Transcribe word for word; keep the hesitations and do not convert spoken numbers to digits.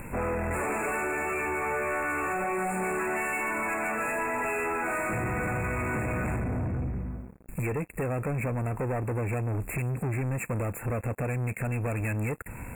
Երեք տեղական ժամանակով Արդովաժան ութին ուժի մեջ մտած հրաթաթարեն մի քանի վայրկյան ետ